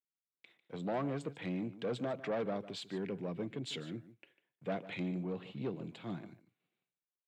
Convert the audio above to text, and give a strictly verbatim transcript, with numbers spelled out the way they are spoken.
As long as the pain does not drive out the spirit of love and concern, that pain will heal in time.